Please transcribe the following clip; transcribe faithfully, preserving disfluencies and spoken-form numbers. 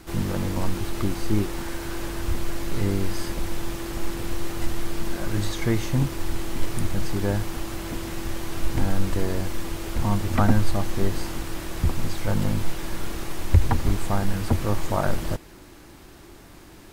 running on this P C is registration, you can see there, and uh, on the finance office is running the finance profile.